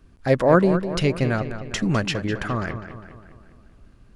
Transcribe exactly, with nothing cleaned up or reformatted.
I've already taken up too much of your time.